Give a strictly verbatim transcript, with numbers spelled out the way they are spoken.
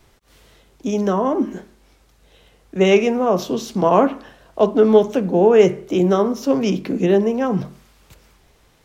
i nan. Vägen var så smal at vi måtte gå ett innan som vikugrenningene.